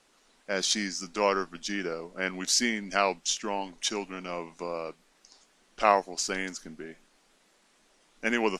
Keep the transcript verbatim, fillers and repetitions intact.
as she's the daughter of Vegito, and we've seen how strong children of uh, powerful Saiyans can be. Any other